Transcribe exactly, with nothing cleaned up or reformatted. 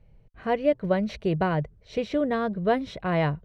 हर्यक वंश के बाद शिशुनाग वंश आया।